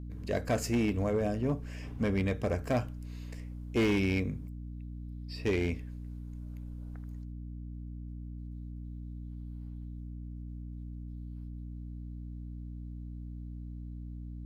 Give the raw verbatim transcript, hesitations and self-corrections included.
ya casi nueve años, me vine para acá. Y sí.